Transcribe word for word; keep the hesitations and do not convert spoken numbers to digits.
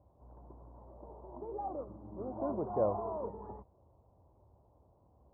Reloading. Where'd Sandwich go?